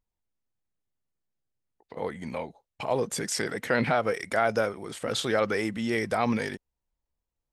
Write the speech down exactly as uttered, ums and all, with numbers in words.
Well, you know, politics here. They couldn't have a guy that was freshly out of the A B A dominating.